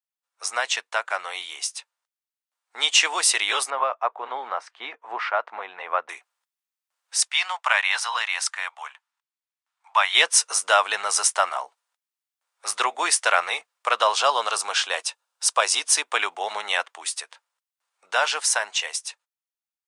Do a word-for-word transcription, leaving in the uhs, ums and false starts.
Значит, так оно и есть. Ничего серьезного, окунул носки в ушат мыльной воды. Спину прорезала резкая боль. Боец сдавленно застонал. С другой стороны, продолжал он размышлять, с позиции по-любому не отпустит. Даже в санчасть.